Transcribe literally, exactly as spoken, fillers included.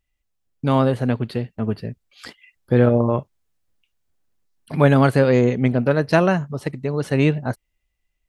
No, de esa no escuché, no escuché. Pero bueno, Marce, eh, me encantó la charla. Vos sabés que tengo que salir.